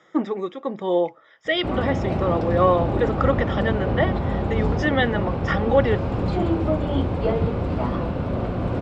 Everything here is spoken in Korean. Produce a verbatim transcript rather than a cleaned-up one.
정도 쪼끔 더 세이브를 할 수 있더라고요. 그래서 그렇게 다녔는데 근데 요즘에는 막 장거리를 출입문이 열립니다.